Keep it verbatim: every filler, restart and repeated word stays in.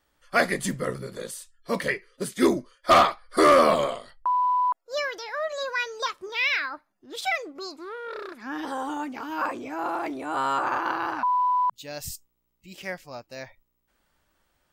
I can do better than this. Okay, let's do ha ha. You're the only one left now. You shouldn't be. Oh, no, no, no. Just be careful out there.